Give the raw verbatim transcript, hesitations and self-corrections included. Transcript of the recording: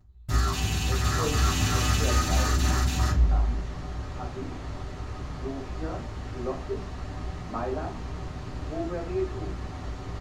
Sofia, Locke, Mailand, Rovereto.